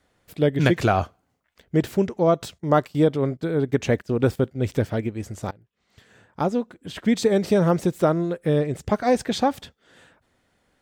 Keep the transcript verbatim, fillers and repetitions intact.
geschickt. Na klar. Mit Fundort markiert und äh, gecheckt. So, das wird nicht der Fall gewesen sein. Also Quietscheentchen haben es jetzt dann äh, ins Packeis geschafft.